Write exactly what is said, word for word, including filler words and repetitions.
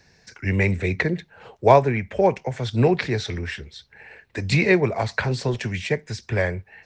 remain vacant, while the report offers no clear solutions. The D A will ask Council to reject this plan